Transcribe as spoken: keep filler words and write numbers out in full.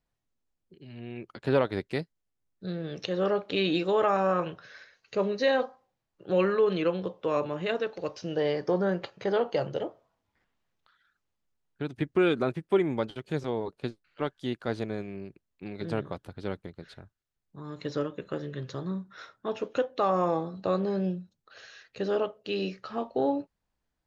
음, 계절하게 될게. 음, 계절학기 이거랑 경제학, 원론 이런 것도 아마 해야 될 것 같은데, 너는 계- 계절학기 안 들어? 그래도 빗불, 난 빗불이면 만족해서 계절학기까지는 음, 괜찮을 것 응. 같아. 계절학기는 괜찮아. 아, 계절학기까진 괜찮아? 아, 좋겠다. 나는 계절학기 하고,